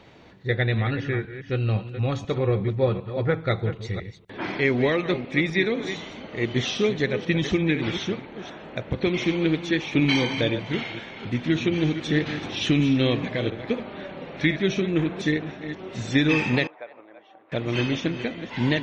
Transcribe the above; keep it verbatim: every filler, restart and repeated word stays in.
যেখানে মানুষের জন্য মস্ত বড় বিপদ অপেক্ষা করছে। A world of three zeros, এই বিশ্ব যেটা তিন শূন্যের বিশ্ব। প্রথম শূন্য হচ্ছে শূন্য দারিদ্র্য, দ্বিতীয় শূন্য হচ্ছে শূন্য বেকারত্ব, তৃতীয় শূন্য হচ্ছে জিরো নেট কার্বন এমিশন কা নেট